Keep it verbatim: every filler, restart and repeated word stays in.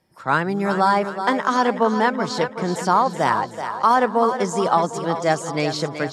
Crime in your life? An Audible membership can solve that. Audible is the ultimate destination for